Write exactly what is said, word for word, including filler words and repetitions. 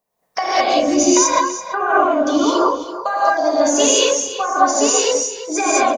tres, un, vint-i-u, quatre, trenta-sis, quatre, sis, zero.